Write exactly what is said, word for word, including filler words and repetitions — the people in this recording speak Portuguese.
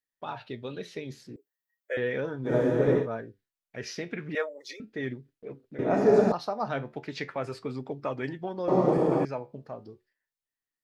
Parque, Evanescence, é, Angra, e por aí vai. Aí sempre via o dia inteiro. Eu, eu, às vezes eu passava raiva porque tinha que fazer as coisas no computador. Ele monopolizava o computador.